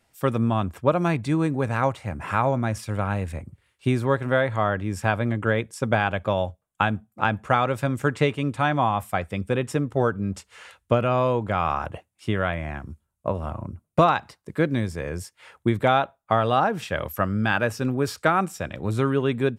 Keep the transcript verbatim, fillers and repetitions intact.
for the month. What am I doing without him? How am I surviving? He's working very hard. He's having a great sabbatical. I'm I'm proud of him for taking time off. I think that it's important. But oh God, here I am alone. But the good news is we've got our live show from Madison, Wisconsin. It was a really good